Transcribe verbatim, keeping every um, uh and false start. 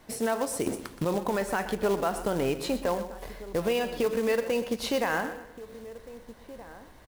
ensinar vocês. Vamos começar aqui pelo bastonete. Então, eu venho aqui, eu primeiro tenho que tirar